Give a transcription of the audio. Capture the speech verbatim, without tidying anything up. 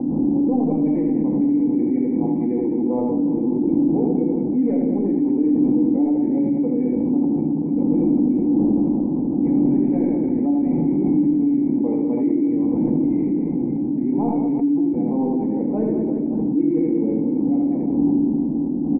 Ну, там начальник фабрики, например, нам телегу сюда, или отходит туда, и другой карты, значит, подряд. И возвращаются внезапные люди, воспаление, зима, неприступная холодная красавица, выдерживает